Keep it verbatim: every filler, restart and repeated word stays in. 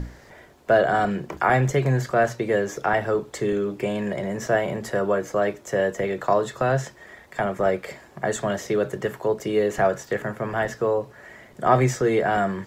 But um, I'm taking this class because I hope to gain an insight into what it's like to take a college class. Kind of like, I just want to see what the difficulty is, how it's different from high school. And obviously, um,